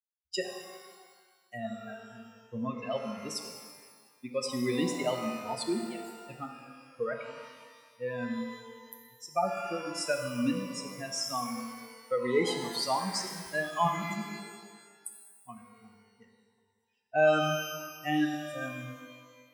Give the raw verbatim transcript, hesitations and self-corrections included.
check and uh, promote the album this week. Because you released the album last week, yes. If I'm correct. Um, it's about thirty-seven minutes. It has some variation of songs uh, on it. On it, yeah. Um, and um,